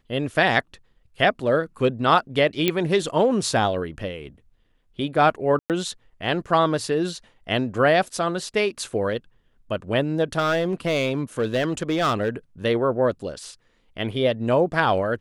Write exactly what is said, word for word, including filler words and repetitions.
In fact, Kepler could not get even his own salary paid. He got orders and promises and drafts on estates for it, but when the time came for them to be honored, they were worthless, and he had no power